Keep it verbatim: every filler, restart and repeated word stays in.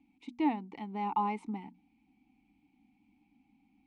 She turned and their eyes met.